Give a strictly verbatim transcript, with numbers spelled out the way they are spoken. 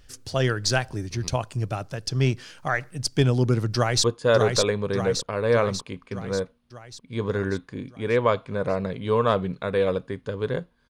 player exactly that you're talking about that to me. All right, it's been a little bit of a dry dry தலைமுறையினர் அடையாளம் கேட்கின்றனர். இவர்களுக்கு இறைவாக்கினரான யோனாவின் அடையாளத்தை தவிர